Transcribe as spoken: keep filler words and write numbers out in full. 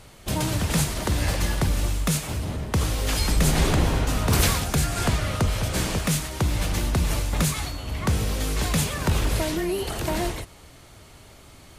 Sorry, Dad.